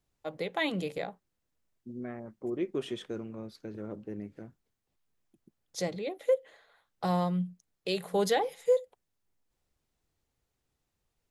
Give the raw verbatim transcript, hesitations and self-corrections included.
अब दे पाएंगे क्या? मैं पूरी कोशिश करूंगा उसका जवाब देने का। चलिए फिर। अम एक हो जाए फिर।